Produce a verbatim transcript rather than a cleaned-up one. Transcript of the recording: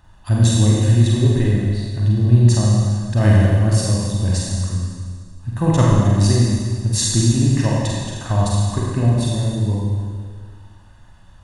I must wait for his reappearance, and in the meantime dine out myself as best I could. I caught up a magazine, but speedily dropped it to cast a quick glance around the room.